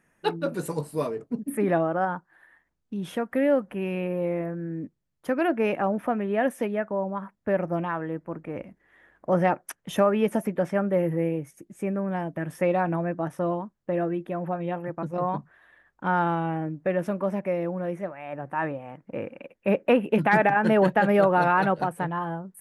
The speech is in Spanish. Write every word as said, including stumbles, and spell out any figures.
Y Empezamos suave. sí, la verdad. Y yo creo que, mm, yo creo que a un familiar sería como más perdonable, porque, o sea, yo vi esa situación desde si- siendo una tercera, no me pasó, pero vi que a un familiar le pasó. Ah, pero son cosas que uno dice, bueno, está bien, eh, eh, eh, está grande o está medio gaga, no pasa nada.